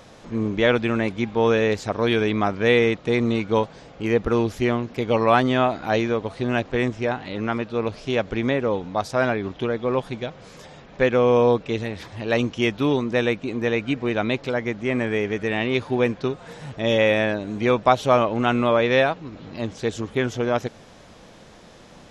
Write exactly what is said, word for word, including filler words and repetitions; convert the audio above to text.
Viagro tiene un equipo de desarrollo de I más D, técnico y de producción, que con los años ha ido cogiendo una experiencia en una metodología primero basada en la agricultura ecológica, pero que la inquietud del, del equipo y la mezcla que tiene de veterinaria y juventud eh, dio paso a unas nuevas ideas. Se surgieron sobre hace